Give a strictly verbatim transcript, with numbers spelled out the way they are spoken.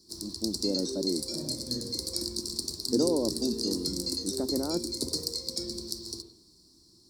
in punti era il pareggio. Però appunto il catenato